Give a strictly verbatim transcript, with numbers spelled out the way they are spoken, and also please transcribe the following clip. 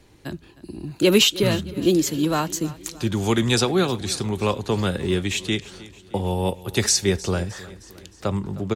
jeviště, mění se diváci. Ty důvody mě zaujalo, když jsi mluvila o tom jevišti, o, o těch světlech. Tam vůbec